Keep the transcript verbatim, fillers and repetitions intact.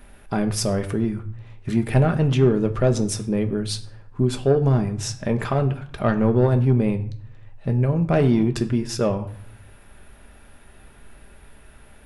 I am sorry for you, if you cannot endure the presence of neighbors whose whole minds and conduct are noble and humane, and known by you to be so.